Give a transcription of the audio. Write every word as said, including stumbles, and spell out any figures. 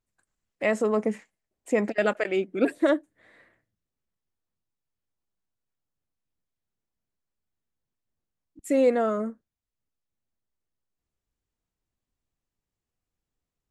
Eso es lo que siento de la película. Sí, no.